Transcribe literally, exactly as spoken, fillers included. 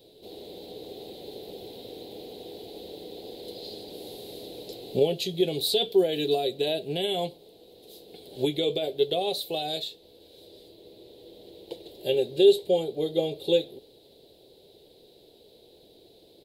Once you get them separated like that, now we go back to DOS Flash, and at this point we're going to click